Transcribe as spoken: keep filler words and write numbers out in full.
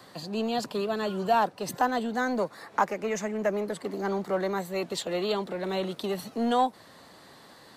Las líneas que iban a ayudar, que están ayudando a que aquellos ayuntamientos que tengan un problema de tesorería, un problema de liquidez, no